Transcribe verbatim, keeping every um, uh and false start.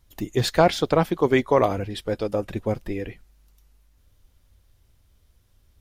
e scarso traffico veicolare rispetto ad altri quartieri.